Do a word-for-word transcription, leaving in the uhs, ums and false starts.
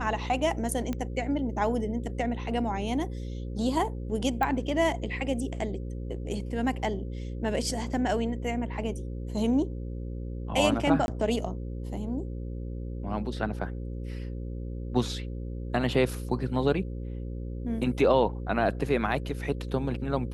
على حاجة مثلًا أنت بتعمل متعوّد إن أنت بتعمل حاجة معيّنة ليها، وجيت بعد كده الحاجة دي قَلِّت، اهتمامك قَل، ما بقيتش تهتم أوي إن أنت تعمل الحاجة دي، فاهمني؟ آه، أيًا أنا كان بقى فاهمِك. الطريقة، فاهمني؟ ما هو بُصّي أنا فاهمِك. بُصّي، أنا شايف وجهة نظري إمم. أنتِ آه، أنا أتّفق معاكِ في حتّة هُم الاتنين لو